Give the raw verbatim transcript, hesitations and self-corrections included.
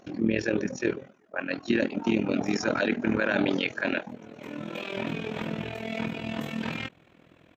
meza ndetse banagira indirimbo nziza ariko ntibaramenyekana.